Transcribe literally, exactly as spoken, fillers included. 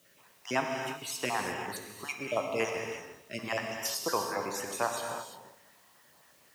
The M P G standard was completely outdated, and yet it's still very successful.